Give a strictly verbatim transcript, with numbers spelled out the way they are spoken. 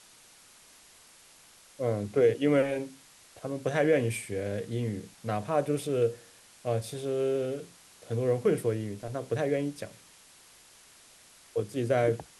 嗯，对，因为他们不太愿意学英语，哪怕就是，呃，其实很多人会说英语，但他不太愿意讲。我自己在